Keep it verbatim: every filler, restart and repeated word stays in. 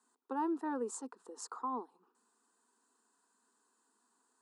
But I'm fairly sick of this crawling.